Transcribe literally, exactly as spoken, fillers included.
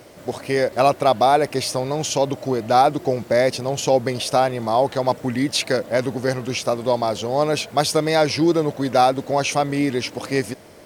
porque ela trabalha a questão não só do cuidado com o pet, não só o bem-estar animal, que é uma política é, do governo do estado do Amazonas, mas também ajuda no cuidado com as famílias, porque